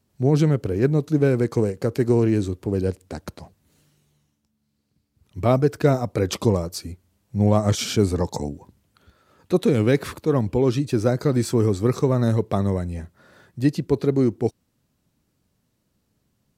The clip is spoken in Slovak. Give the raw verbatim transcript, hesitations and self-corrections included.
môžeme pre jednotlivé vekové kategórie zodpovedať takto. Bábätká a predškoláci nula až šesť rokov. Toto je vek, v ktorom položíte základy svojho zvrchovaného panovania. Deti potrebujú pochopiť